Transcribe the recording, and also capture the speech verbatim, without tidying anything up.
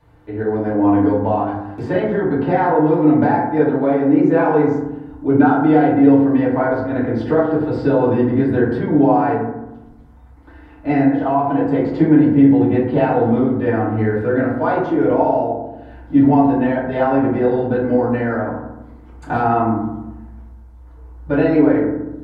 here when they want to go by. The same group of cattle moving them back the other way, and these alleys would not be ideal for me if I was going to construct a facility because they're too wide, and often it takes too many people to get cattle moved down here. If they're going to fight you at all, you'd want the, the alley to be a little bit more narrow. Um, but anyway,